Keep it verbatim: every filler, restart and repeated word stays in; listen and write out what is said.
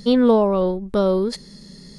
in laurel bows.